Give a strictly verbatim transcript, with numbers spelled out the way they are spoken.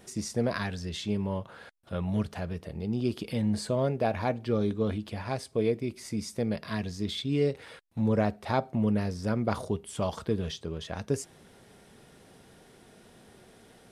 سیستم ارزشی ما مرتبطن. یعنی یک انسان در هر جایگاهی که هست باید یک سیستم ارزشی مرتب، منظم و خودساخته داشته باشه. حتی